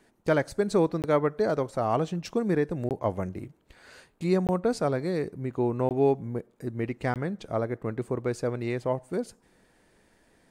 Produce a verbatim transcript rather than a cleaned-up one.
చాలా ఎక్స్పెన్సివ్ అవుతుంది కాబట్టి అది ఒకసారి ఆలోచించుకొని మీరైతే మూవ్ అవ్వండి. కియా మోటార్స్ అలాగే మీకు నోవో మెడికామెంట్ అలాగే twenty four by seven A softwares